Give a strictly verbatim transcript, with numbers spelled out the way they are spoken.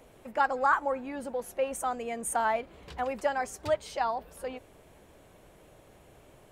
We've got a lot more usable space on the inside, and we've done our split shelf, so you